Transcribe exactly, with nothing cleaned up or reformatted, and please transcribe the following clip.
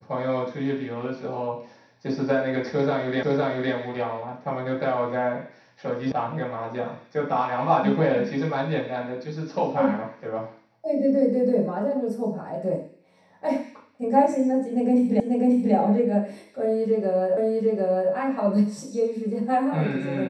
朋友出去旅游的时候，就是在那个车上有点车上有点无聊嘛，他们就带我在手机打那个麻将，就打两把就会了，其实蛮简单的，就是凑牌嘛，对吧？对对对对对，麻将就凑牌，对。哎，挺开心的，今天跟你聊，今天跟你聊这个关于这个关于这个爱好的业余时间爱好的这些问题。